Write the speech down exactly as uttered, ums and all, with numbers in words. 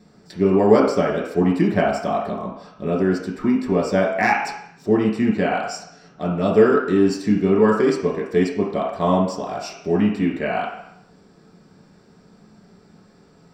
to go to our website at forty-two cast dot com. Another is to tweet to us at, at forty-two cast. Another is to go to our Facebook at facebook dot com slash forty-two cat.